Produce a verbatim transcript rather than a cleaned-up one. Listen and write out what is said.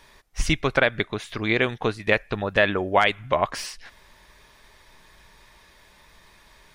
Si potrebbe costruire un cosiddetto modello white box